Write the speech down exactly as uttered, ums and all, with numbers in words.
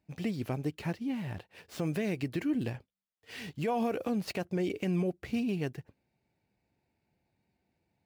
blivande karriär som vägdrulle. Jag har önskat mig en moped.